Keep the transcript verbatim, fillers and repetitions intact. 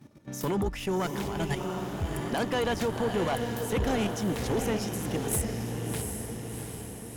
その目標は変わらない。南海ラジオ工業は世界一に挑戦し続けます。